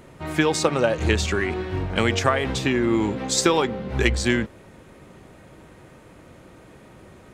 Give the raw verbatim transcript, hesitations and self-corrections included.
feel some of that history, and we try to still exude